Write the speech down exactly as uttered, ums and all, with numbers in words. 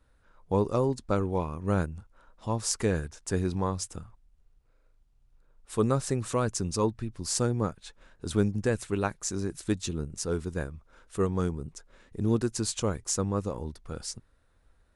while old Barrois ran, half scared, to his master. For nothing frightens old people so much as when death relaxes its vigilance over them for a moment in order to strike some other old person.